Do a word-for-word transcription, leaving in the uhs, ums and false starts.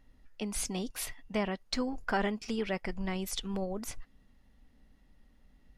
In snakes, there are two currently recognized modes.